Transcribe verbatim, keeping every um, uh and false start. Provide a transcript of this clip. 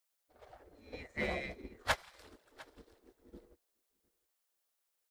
Easy.